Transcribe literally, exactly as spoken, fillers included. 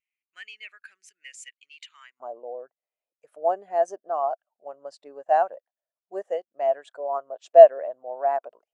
Money never comes amiss at any time, my lord. If one has it not, one must do without it. With it, matters go on much better and more rapidly.